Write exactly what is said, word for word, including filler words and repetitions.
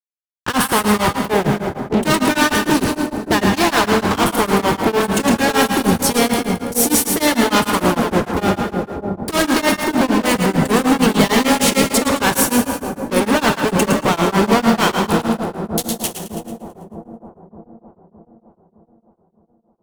Afọ̀nàkò Geography tàbí àwọn afọ̀nàkò Geography jẹ́ sísítẹ́ẹ̀mù afọ̀nàkò kan tó jẹ́ kí gbogbo ibùdó ní ilẹ̀ ayé ṣe tọ́ka sí pẹ̀lú àkójọpọ̀ àwọn nọ́mbà kan.